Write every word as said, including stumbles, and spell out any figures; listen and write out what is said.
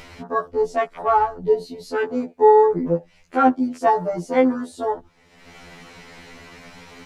porte sa croix dessus son épaule quand il savait ses leçons.